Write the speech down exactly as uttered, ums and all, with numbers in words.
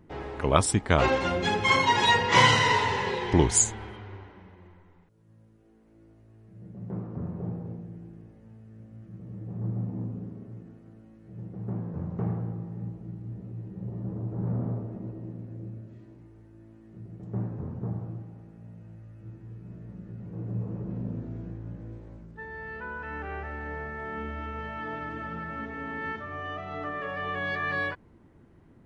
Klasika Plus.